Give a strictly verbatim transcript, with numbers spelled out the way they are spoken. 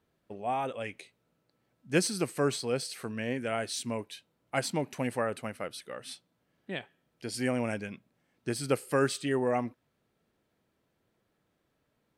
a lot, like, this is the first list for me that I smoked. I smoked twenty-four out of twenty-five cigars. Yeah. This is the only one I didn't. This is the first year where I'm